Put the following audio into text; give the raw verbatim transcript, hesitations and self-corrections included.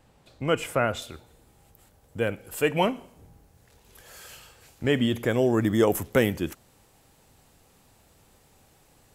much faster than a thick one. Maybe it can already be overpainted.